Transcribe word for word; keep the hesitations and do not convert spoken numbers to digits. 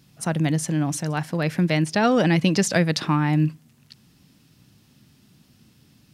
side of medicine and also life away from Bairnsdale. And I think just over time,